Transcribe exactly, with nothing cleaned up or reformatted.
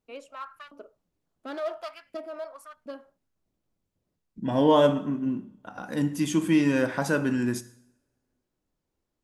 يعيش معاك فترة. فانا قلت اجيب ده كمان قصاد ده. ما هو م- م- انت شوفي حسب